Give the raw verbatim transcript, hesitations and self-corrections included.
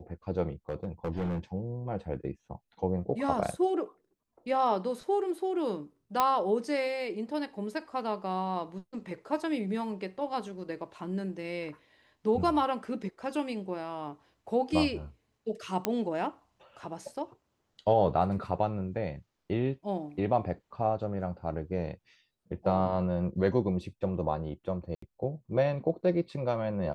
백화점이 있거든. 거기는 정말 잘 돼 있어. 거긴 꼭 야, 가봐야 돼. 소름. 야, 너 소름, 소름. 나 어제 인터넷 검색하다가 무슨 백화점이 유명한 게 떠가지고 내가 봤는데, 너가 음, 말한 그 백화점인 거야. 거기 맞아. 너 가본 거야? 가봤어? 어, 나는 가봤는데, 일, 어, 일반 백화점이랑 다르게, 어, 일단은 외국 음식점도 많이 입점돼 있고, 맨 꼭대기층 가면은